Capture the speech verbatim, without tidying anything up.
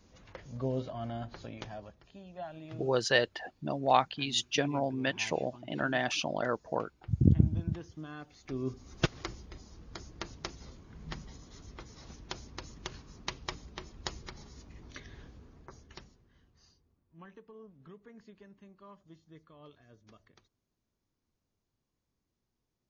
goes on a, so you have a key value. Was at Milwaukee's General Mitchell International Airport. And then this maps to multiple groupings you can think of, which they call as buckets.